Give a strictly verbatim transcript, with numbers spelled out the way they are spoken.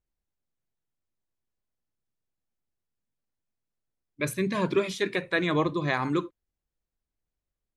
بس انت هتروح الشركه التانيه برضه هيعاملوك.